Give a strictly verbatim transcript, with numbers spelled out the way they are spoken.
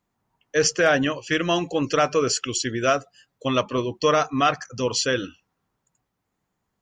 Este año firma un contrato de exclusividad con la productora Marc Dorcel.